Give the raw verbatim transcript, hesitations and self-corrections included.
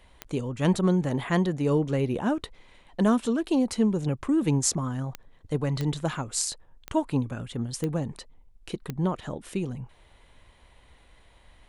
The old gentleman then handed the old lady out, and after looking at him with an approving smile, they went into the house, talking about him as they went, Kit could not help feeling.